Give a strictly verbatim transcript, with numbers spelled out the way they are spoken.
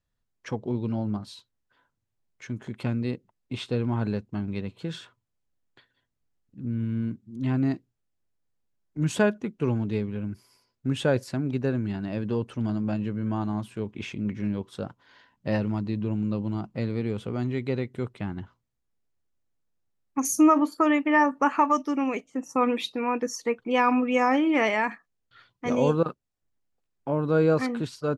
çok uygun olmaz. Çünkü kendi işlerimi halletmem gerekir. Hmm, yani müsaitlik durumu diyebilirim. Müsaitsem giderim yani. Evde oturmanın bence bir manası yok. İşin gücün yoksa, eğer maddi durumunda buna el veriyorsa bence gerek yok yani. Aslında bu soruyu biraz da hava durumu için sormuştum. Orada sürekli yağmur yağıyor ya. Ya Hani orada orada yaz hani kış zaten